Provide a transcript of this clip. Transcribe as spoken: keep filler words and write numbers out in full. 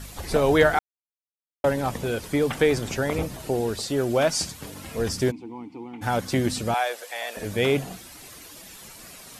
So we are starting off the field phase of training for SERE West, where the students are going to learn how to survive and evade